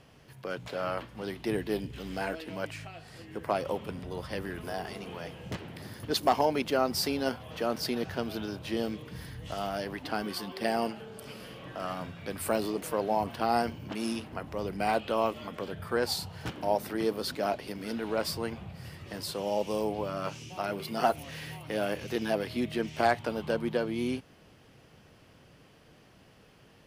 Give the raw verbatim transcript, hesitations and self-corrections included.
but uh, whether he did or didn't doesn't matter too much. He'll probably open a little heavier than that anyway. This is my homie John Cena. John Cena comes into the gym uh, every time he's in town. Um, been friends with him for a long time. Me, my brother Mad Dog, my brother Chris, all three of us got him into wrestling. And so although uh, I was not, uh, I didn't have a huge impact on the W W E,